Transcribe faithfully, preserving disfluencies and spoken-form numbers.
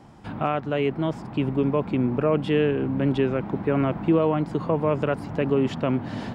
A dla jednostki w Głębokim Brodzie będzie zakupiona piła łańcuchowa z racji tego, iż tam